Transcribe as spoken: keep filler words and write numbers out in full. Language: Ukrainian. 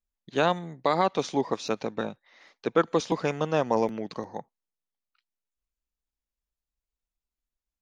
Я-м багато слухався тебе. Тепер послухай мене, маломудрого.